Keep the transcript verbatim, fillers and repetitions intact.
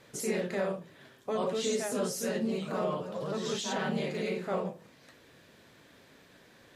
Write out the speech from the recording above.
Cirkev, odpusť so svetníkov, odpúšťanie griechov,